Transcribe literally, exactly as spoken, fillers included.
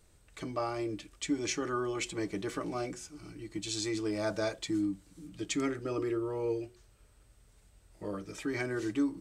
combined two of the shorter rulers to make a different length. Uh, you could just as easily add that to the two hundred millimeter rule or the three hundred, or do